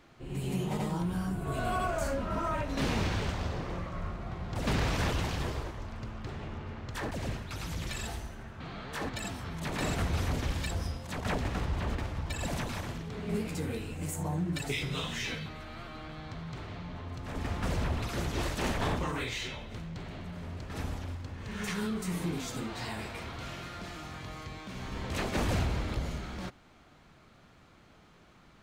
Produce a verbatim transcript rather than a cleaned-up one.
Victory is on the in motion. Operational. Time to finish them, cleric.